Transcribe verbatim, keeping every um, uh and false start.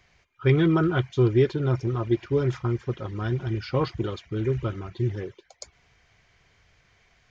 Ringelmann absolvierte nach dem Abitur in Frankfurt am Main eine Schauspielausbildung bei Martin Held.